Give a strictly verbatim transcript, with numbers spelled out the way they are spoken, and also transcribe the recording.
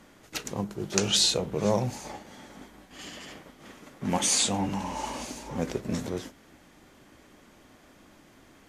Компьютер собрал. Масону. Этот надо